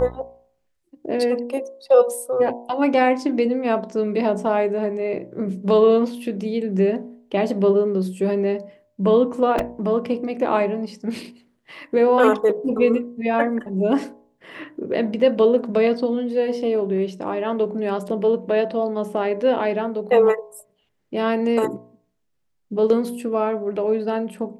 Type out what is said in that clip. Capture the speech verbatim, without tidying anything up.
Evet. Çok geçmiş Ya, olsun. ama gerçi benim yaptığım bir hataydı, hani balığın suçu değildi. Gerçi balığın da suçu, hani balıkla balık ekmekle ayran içtim ve o an Afiyet kimse beni olsun. uyarmadı. Ve bir de balık bayat olunca şey oluyor, işte ayran dokunuyor. Aslında balık bayat olmasaydı ayran dokunmaz. Evet. Yani balığın suçu var burada. O yüzden çok